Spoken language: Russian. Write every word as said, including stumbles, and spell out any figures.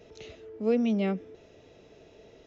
вы меня